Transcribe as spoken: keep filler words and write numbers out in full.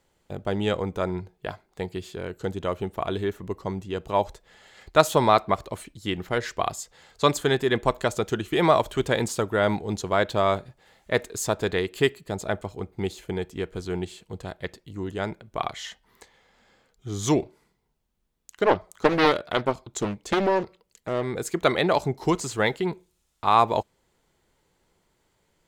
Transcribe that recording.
äh, bei mir und dann, ja, denke ich, äh, könnt ihr da auf jeden Fall alle Hilfe bekommen, die ihr braucht. Das Format macht auf jeden Fall Spaß. Sonst findet ihr den Podcast natürlich wie immer auf Twitter, Instagram und so weiter. at SaturdayKick, ganz einfach. Und mich findet ihr persönlich unter at Julian Barsch. So, genau, kommen wir einfach zum Thema. Ähm, es gibt am Ende auch ein kurzes Ranking, aber auch